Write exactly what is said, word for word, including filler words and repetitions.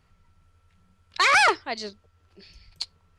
Ah! I just...